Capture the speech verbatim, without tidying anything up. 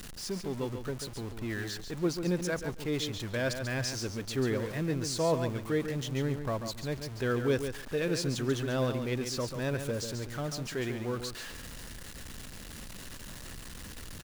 Simple though the principle appears, it was in its application to vast masses of material and in the solving of great engineering problems connected therewith that Edison's originality made itself manifest in the concentrating works